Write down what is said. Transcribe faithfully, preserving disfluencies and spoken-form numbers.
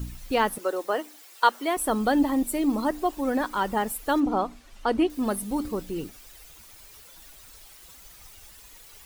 त्याचबरोबर आपल्या संबंधांचे महत्त्वपूर्ण आधारस्तंभ अधिक मजबूत होतील.